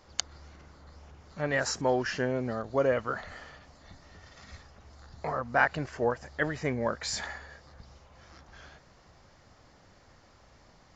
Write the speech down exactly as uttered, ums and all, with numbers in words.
an S motion or whatever, or back and forth, everything works.